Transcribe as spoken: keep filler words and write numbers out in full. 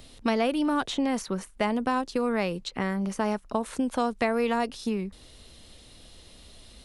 My lady Marchioness was then about your age, and as I have often thought very like you.